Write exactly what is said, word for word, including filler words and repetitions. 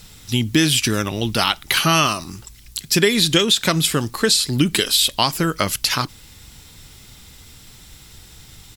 biz journal dot com. Today's dose comes from Chris Lucas, author of Top